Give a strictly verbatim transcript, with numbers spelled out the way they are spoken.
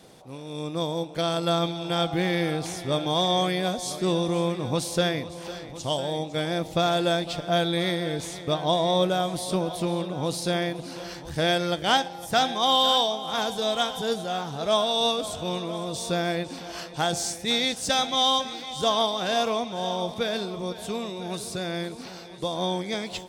نون و قلم نبیس و مایسترون حسین، طاق فلک علیس به عالم ستون حسین. خلقت تمام حضرت زهراست خون حسین، هستی تمام ظاهر و ما فی البطون حسین. با یک